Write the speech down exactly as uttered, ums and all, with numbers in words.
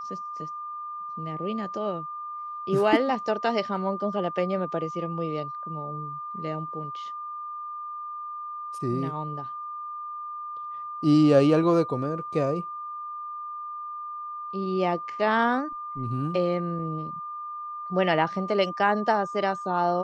se, se- me arruina todo. Igual las tortas de jamón con jalapeño me parecieron muy bien, como un, le da un punch, Sí. una onda. ¿Y hay algo de comer? ¿Qué hay? Y acá, Ujú. em, bueno, a la gente le encanta hacer asado.